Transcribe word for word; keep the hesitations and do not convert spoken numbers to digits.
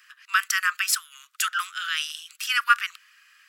มันจะนำไปสู่จุดลงเอยที่เรียกว่าเป็น